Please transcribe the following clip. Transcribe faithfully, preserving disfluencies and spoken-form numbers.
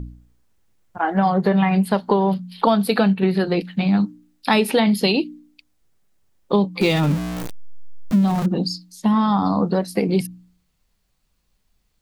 हाँ, northern lines आपको कौन सी कंट्री से देखनी है? आइसलैंड से ही? ओके। नॉर्थ ईस्ट, हाँ उधर से भी।